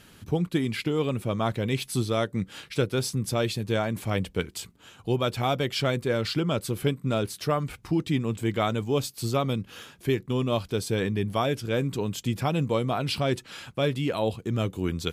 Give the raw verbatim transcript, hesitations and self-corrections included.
Punkte ihn stören, vermag er nicht zu sagen, stattdessen zeichnet er ein Feindbild. Robert Habeck scheint er schlimmer zu finden als Trump, Putin und vegane Wurst zusammen. Fehlt nur noch, dass er in den Wald rennt und die Tannenbäume anschreit, weil die auch immer grün sind.